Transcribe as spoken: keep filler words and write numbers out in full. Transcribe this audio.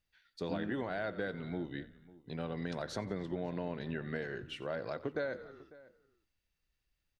So like, if you're gonna add that in the movie, you know what I mean? Like something's going on in your marriage, right? Like put that,